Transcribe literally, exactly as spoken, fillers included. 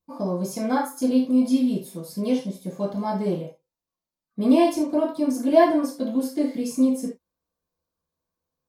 восемнадцатилетнюю девицу с внешностью фотомодели. Меня этим кротким взглядом из-под густых ресниц и